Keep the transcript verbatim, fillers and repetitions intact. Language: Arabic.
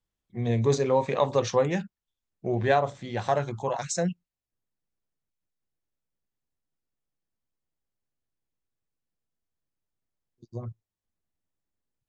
من الجزء اللي هو فيه افضل شويه، وبيعرف يحرك الكرة احسن. بالظبط.